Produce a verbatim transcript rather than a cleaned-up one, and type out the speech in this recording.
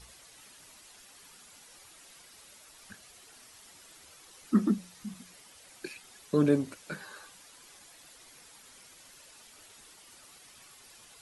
قول انت.